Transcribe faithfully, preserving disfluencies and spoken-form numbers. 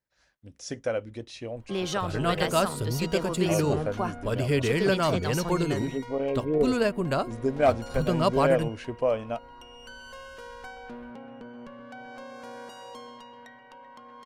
లేజాండ్ సన్నిహిత కచేరీలో పదిహేడేళ్ల నా మేనకోడలు తప్పులు లేకుండా అద్భుతంగా పాడడం.